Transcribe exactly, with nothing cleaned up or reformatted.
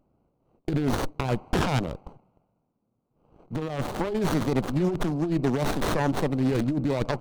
It is iconic. There are phrases that if you were to read the rest of Psalm seventy-eight, you would be like,